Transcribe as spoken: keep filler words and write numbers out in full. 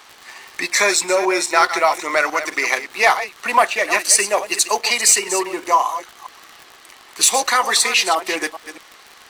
Because no is knocked it off no matter what the behavior. Yeah, pretty much, yeah, you have to say no. It's okay to say no to your dog. This whole conversation out there that